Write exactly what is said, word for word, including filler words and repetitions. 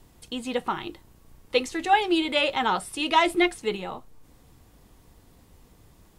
It's easy to find. Thanks for joining me today, and I'll see you guys next video.